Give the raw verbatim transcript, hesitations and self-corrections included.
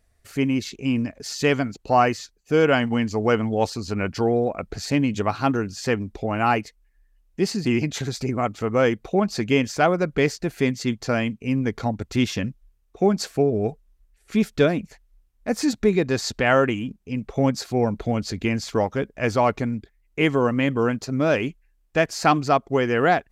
finish in seventh place, thirteen wins, eleven losses and a draw, a percentage of one hundred seven point eight. This is the interesting one for me. Points against, they were the best defensive team in the competition. Points for, fifteenth. That's as big a disparity in points for and points against, Rocket, as I can ever remember. And to me, that sums up where they're at.